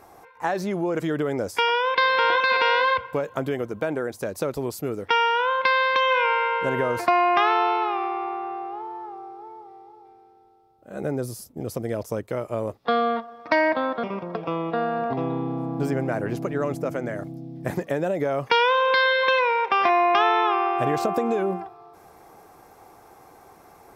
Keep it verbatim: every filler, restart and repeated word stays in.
as you would if you were doing this. But I'm doing it with the bender instead, so it's a little smoother. Then it goes. And then there's, you know, something else like, uh, uh, doesn't even matter, just put your own stuff in there. And, and then I go, and here's something new.